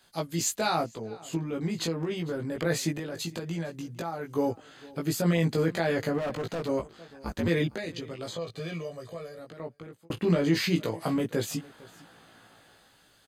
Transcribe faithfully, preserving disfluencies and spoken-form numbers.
avvistato sul Mitchell River nei pressi della cittadina di Dargo. L'avvistamento del kayak aveva portato a temere il peggio per la sorte dell'uomo, il quale era però per fortuna riuscito a mettersi